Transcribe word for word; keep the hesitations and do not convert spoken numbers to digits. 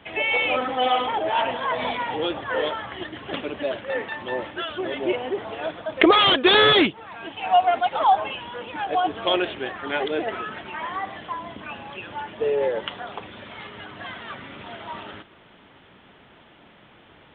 Come on, D! He came over, I'm like, oh, me. That's his punishment for not listening. There.